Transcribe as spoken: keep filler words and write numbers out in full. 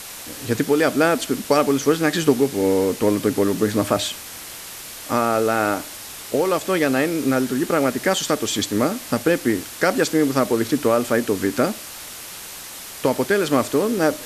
Γιατί πολύ απλά, πάρα πολλές φορές δεν αξίζει τον κόπο το όλο το υπόλοιπο που έχεις να φας. Αλλά όλο αυτό για να, είναι, να λειτουργεί πραγματικά σωστά το σύστημα, θα πρέπει κάποια στιγμή που θα αποδειχτεί το α ή το β, το αποτέλεσμα αυτό να